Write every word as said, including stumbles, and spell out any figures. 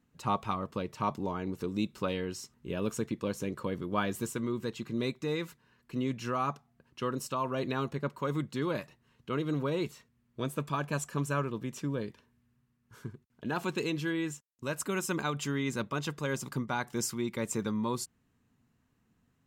top power play, top line with elite players. Yeah, it looks like people are saying Koivu. Why? Is this a move that you can make, Dave? Can you drop Jordan Staal right now and pick up Koivu? Do it. Don't even wait. Once the podcast comes out, it'll be too late. Enough with the injuries. Let's go to some outjuries. A bunch of players have come back this week. I'd say the most